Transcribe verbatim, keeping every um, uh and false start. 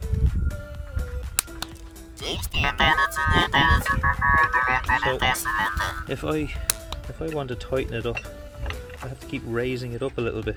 So if I if I want to tighten it up, I have to keep raising it up a little bit.